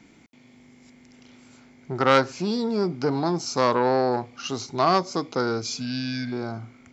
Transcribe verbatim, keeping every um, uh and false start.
графиня де монсоро шестнадцатая серия